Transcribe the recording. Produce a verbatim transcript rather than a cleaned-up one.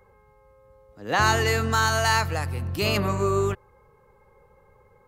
Well, I live my life like a game of roulette.